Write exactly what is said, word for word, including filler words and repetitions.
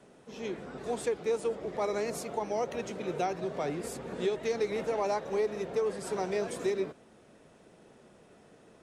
Hoje, com certeza, o paranaense com a maior credibilidade no país, e eu tenho a alegria de trabalhar com ele, de ter os ensinamentos dele.